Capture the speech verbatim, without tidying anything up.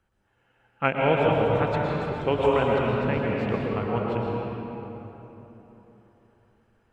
I also have categories for close friends and taking stuff I want to.